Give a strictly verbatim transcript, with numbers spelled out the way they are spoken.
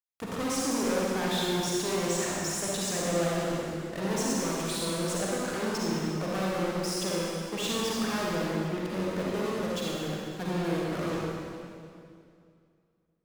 The place where the old-fashioned, mysterious house, such as I delighted, and Missus Montresor was ever kind to me, but my room was stirred, for she was a proud woman who paid but little for children, having made her own.